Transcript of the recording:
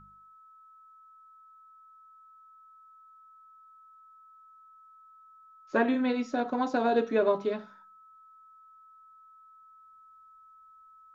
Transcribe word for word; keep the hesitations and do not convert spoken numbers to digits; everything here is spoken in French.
Salut Mélissa, comment ça va depuis avant-hier?